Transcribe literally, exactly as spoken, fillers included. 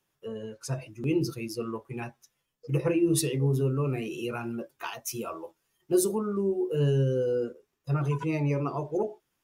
كسب حجوين زخي زلو كينات بدحريو سعيبو زلو ناي إيران متقعتي الله نزغلو تناغيفين يرنا أقرو